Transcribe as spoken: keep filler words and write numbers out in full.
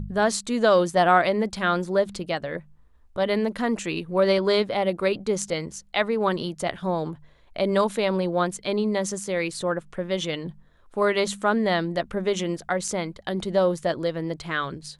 Thus do those that are in the towns live together. But in the country, where they live at a great distance, everyone eats at home, and no family wants any necessary sort of provision, for it is from them that provisions are sent unto those that live in the towns.